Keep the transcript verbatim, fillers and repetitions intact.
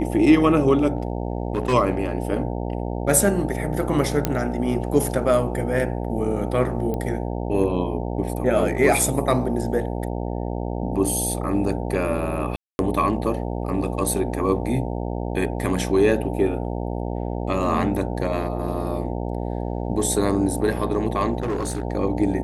في ايه وانا هقول لك مطاعم يعني فاهم. مثلا بتحب تاكل مشويات من عند مين؟ كفتة بقى وكباب وطرب وكده. اه كفتة يا بقى ايه احسن بص. مطعم بالنسبة لك؟ بص عندك آه، حموت عنتر، عندك قصر الكبابجي آه، كمشويات وكده. آه، مم. عندك آه، بص انا بالنسبه لي حضرموت عنتر وقصر الكبابجي